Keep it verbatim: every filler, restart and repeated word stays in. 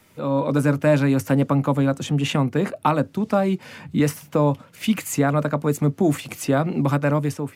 o, o dezerterze i o scenie punkowej lat osiemdziesiątych, ale tutaj jest to fikcja, no taka powiedzmy półfikcja. Bohaterowie są